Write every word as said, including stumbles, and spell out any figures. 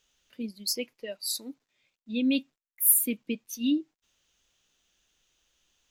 entreprises du secteur sont Yemeksepetti,